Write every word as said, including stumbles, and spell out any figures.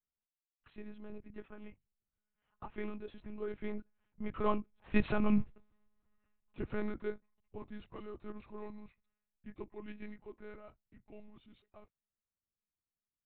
Ξυρισμένη την κεφαλή, αφήνοντας στην κορυφή μικρών θύσανων. Και φαίνεται ότι εις παλαιότερους χρόνους ή το πολύ γενικότερα υπόμωσης